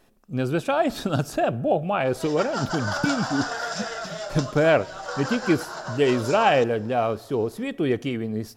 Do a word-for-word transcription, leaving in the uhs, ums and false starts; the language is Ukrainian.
Незважаючи на це, Бог має суверенну дію тепер не тільки для Ізраїля, для всього світу, який він